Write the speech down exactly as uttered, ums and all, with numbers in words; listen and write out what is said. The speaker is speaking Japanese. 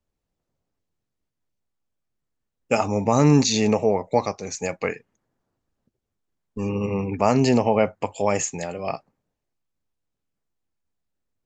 いや、もうバンジーの方が怖かったですね、やっぱり。うーん、バンジーの方がやっぱ怖いですね、あれは。